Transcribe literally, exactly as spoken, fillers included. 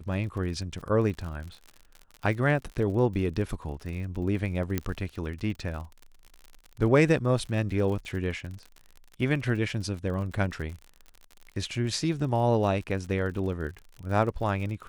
my inquiries into early times, I grant that there will be a difficulty in believing every particular detail. The way that most men deal with traditions, even traditions of their own country, is to receive them all alike as they are delivered, without applying any